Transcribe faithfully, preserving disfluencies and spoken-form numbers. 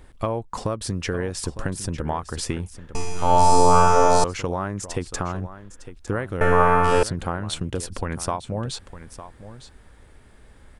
Oh, clubs injurious to Princeton democracy. All social lines take time. The regular sometimes from disappointed sophomores.